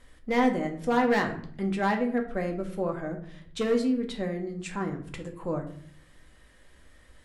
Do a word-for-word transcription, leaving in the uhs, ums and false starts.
Now then, fly round." And driving her prey before her, Josie returned in triumph to the court.